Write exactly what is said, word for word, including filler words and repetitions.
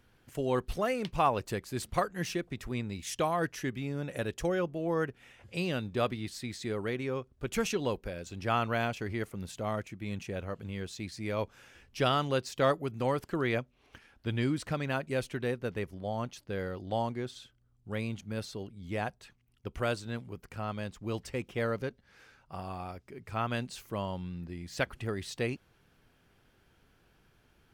For Playing Politics, this partnership between the Star Tribune editorial board and W C C O Radio. Patricia Lopez and John Rash are here from the Star Tribune. Chad Hartman here, C C O. John, let's start with North Korea. The news coming out yesterday that they've launched their longest range missile yet. The president with the comments, "We'll take care of it." Uh, comments from the Secretary of State.